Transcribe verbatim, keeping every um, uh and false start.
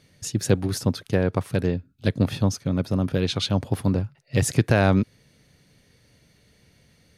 Si ça booste en tout cas parfois des, la confiance qu'on a besoin d'un peu aller chercher en profondeur. Est-ce que tu as